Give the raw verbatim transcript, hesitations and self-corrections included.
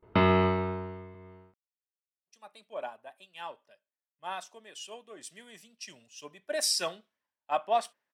Última temporada em alta, mas começou dois mil e vinte e um sob pressão após